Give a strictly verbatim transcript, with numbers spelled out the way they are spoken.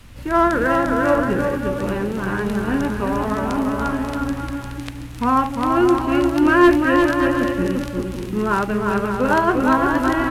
Your red roses when I'm in the forest. Pop into my sister, mother, mother, love, mother.